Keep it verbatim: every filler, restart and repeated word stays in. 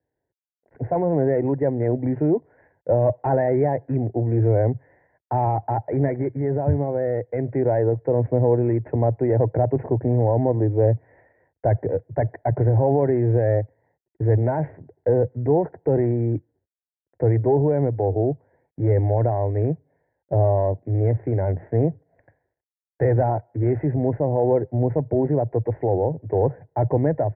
Samozrejme, že aj ľudia mne ubližujú, ale aj ja im ubližujem. A, a inak je, je zaujímavé Anti-Ride, o ktorom sme hovorili, čo má tu jeho kratučkú knihu o modlitbe, tak, tak akože hovorí, že, že náš e, dlh, ktorý, ktorý dlhujeme Bohu, je morálny, e, nie finančný. Teda Ježiš musel, hovor, musel používať toto slovo, dlh, ako metaforu.